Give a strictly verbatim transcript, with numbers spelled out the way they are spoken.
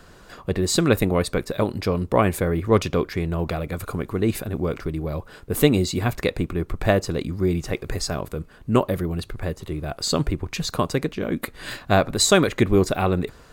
I did a similar thing where I spoke to Elton John, Brian Ferry, Roger Daltrey and Noel Gallagher for Comic Relief, and it worked really well. The thing is, you have to get people who are prepared to let you really take the piss out of them. Not everyone is prepared to do that. Some people just can't take a joke. Uh, but there's so much goodwill to Alan.